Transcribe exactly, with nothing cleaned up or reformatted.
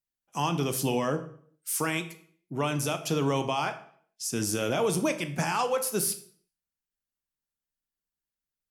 onto the floor. Frank runs up to the robot, says, uh, that was wicked, pal. What's this?